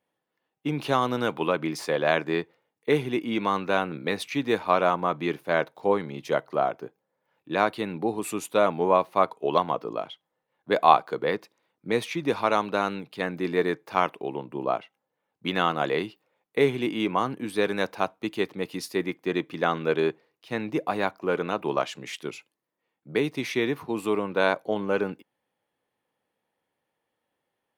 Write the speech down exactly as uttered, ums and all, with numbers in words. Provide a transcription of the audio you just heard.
İmkânını bulabilselerdi, ehli imandan Mescid-i Haram'a bir fert koymayacaklardı. Lakin bu hususta muvaffak olamadılar. Ve akıbet, Mescid-i Haram'dan kendileri tart olundular. Binaenaleyh, ehli iman üzerine tatbik etmek istedikleri planları kendi ayaklarına dolaşmıştır. Beyt-i Şerif huzurunda onların